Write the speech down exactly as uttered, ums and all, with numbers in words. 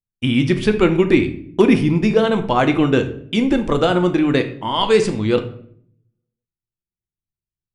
Egyptian പെൺകുട്ടി ഒരു ഹിന്ദി ഗാനം പാടിക്കൊണ്ട് ഇന്ത്യൻ പ്രധാനമന്ത്രിയുടെ ആവേശം ഉയർത്തി.